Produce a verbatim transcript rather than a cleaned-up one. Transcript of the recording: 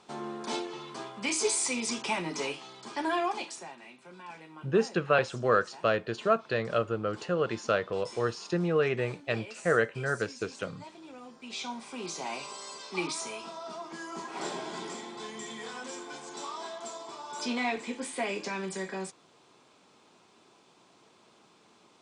This is Susie Kennedy, an ironic surname from Marilyn Monroe. This device works by disrupting of the motility cycle or stimulating enteric nervous system. eleven-year-old Bichon Frise, Lucy. Do you know, people say diamonds are a girl's